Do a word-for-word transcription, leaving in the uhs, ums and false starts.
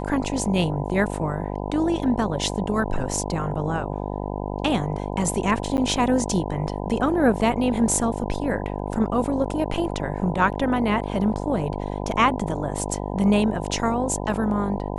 Cruncher's name, therefore, duly embellished the doorposts down below. And, as the afternoon shadows deepened, the owner of that name himself appeared, from overlooking a painter whom Doctor Manette had employed to add to the list the name of Charles Evrémonde